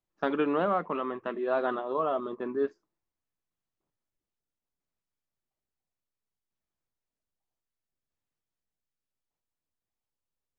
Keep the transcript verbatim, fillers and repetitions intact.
Sangre nueva con la mentalidad ganadora, ¿me entendés?